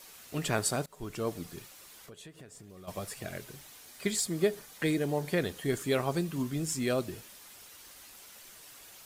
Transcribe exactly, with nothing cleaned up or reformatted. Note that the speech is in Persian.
اون چند ساعت کجا بوده؟ با چه کسی ملاقات کرده؟ کریس میگه غیر ممکنه، توی فیرهاون دوربین زیاده.